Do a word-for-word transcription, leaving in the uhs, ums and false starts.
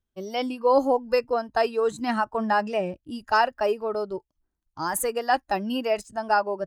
ಎಲ್ಲೆಲ್ಲಿಗೋ ಹೋಗ್ಬೇಕು ಅಂತ ಯೋಜ್ನೆ ಹಾಕೊಂಡಾಗ್ಲೇ ಈ ಕಾರ್ ಕೈಗೊಡೋದು, ಆಸೆಗೆಲ್ಲ ತಣ್ಣೀರ್ ಎರ್ಚ್ದಂಗಾಗೋಗತ್ತೆ.